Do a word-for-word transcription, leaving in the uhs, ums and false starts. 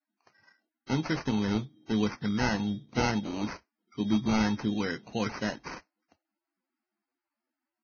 Interestingly, it was the men, dandies, who began to wear corsets.